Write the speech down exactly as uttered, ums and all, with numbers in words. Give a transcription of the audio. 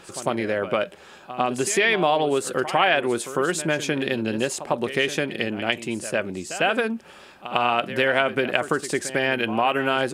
it's funny there, but um, the C I A model was, or triad was first mentioned in the NIST publication in nineteen seventy-seven. Uh, there have been efforts to expand and modernize